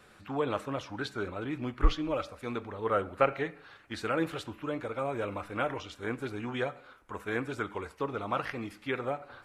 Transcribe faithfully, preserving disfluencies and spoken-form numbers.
Sitúa en la zona sureste de Madrid, muy próximo a la estación depuradora de Butarque, y será la infraestructura encargada de almacenar los excedentes de lluvia procedentes del colector de la margen izquierda